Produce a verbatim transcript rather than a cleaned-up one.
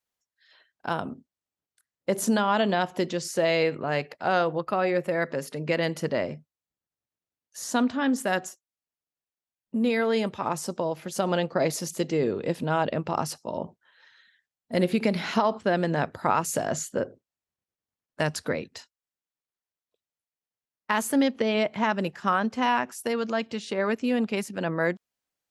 Um, it's not enough to just say like, oh, we'll call your therapist and get in today. Sometimes that's nearly impossible for someone in crisis to do, if not impossible. And if you can help them in that process, that that's great. Ask them if they have any contacts they would like to share with you in case of an emergency.